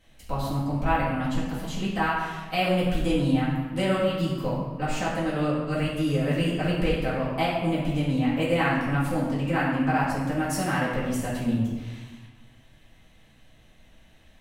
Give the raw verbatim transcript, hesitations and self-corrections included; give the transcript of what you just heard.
si possono comprare con una certa facilità, è un'epidemia. Ve lo ridico, lasciatemelo ridire, ripeterlo, è un'epidemia ed è anche una fonte di grande imbarazzo internazionale per gli Stati Uniti.